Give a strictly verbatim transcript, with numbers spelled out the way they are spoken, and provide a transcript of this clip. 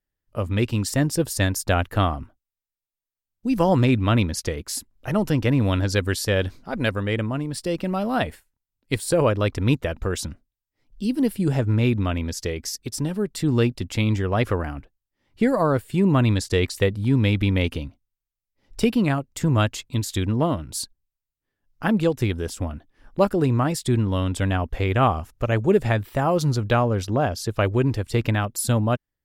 of making sense of sense dot com. We've all made money mistakes. I don't think anyone has ever said, "I've never made a money mistake in my life." If so, I'd like to meet that person. Even if you have made money mistakes, it's never too late to change your life around. Here are a few money mistakes that you may be making. Taking out too much in student loans. I'm guilty of this one. Luckily, my student loans are now paid off, but I would have had thousands of dollars less if I wouldn't have taken out so much.